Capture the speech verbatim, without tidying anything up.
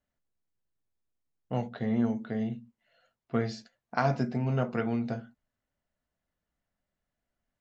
Okey, okey. Pues, ah, te tengo una pregunta.